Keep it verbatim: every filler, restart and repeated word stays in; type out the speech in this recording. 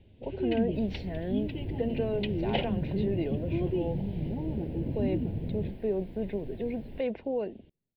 我可能以前跟着家长出去旅游的时候，会就是不由自主的，就是被迫